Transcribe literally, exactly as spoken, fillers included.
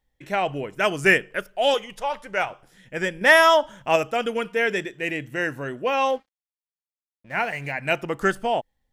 Cowboys. That was it. That's all you talked about. And then now uh, the Thunder went there. They did, they did very, very well. Now they ain't got nothing but Chris Paul.